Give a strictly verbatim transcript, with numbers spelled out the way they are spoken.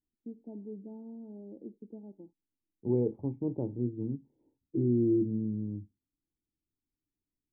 plus salle de bain, euh, et cetera quoi. Ouais, franchement, t'as raison. Et, hum,